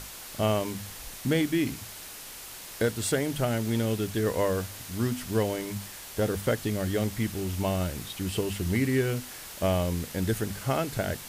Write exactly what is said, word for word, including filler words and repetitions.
Um, maybe. At the same time, we know that there are roots growing that are affecting our young people's minds through social media um, and different contact